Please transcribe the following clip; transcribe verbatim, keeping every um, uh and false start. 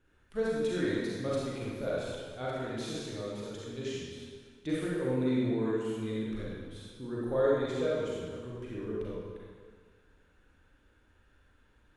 Presbyterians, it must be confessed, after insisting on such conditions, differed only in words from the Independents, who required the establishment of a pure republic.